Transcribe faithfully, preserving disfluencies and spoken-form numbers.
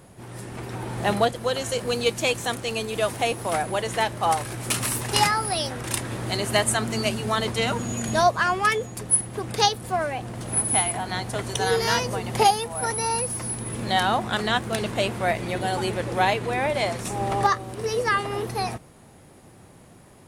And what what is it when you take something and you don't pay for it? What is that called? Stealing. And is that something that you want to do? Nope, I want to pay for it. Okay, and I told you that I'm not going to pay for it. Pay for this? No, I'm not going to pay for it, and you're going to leave it right where it is. But please, I want it.